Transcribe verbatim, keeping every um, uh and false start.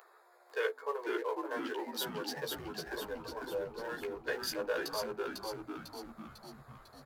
The economy of Angeles was heavily dependent on the American base at that time.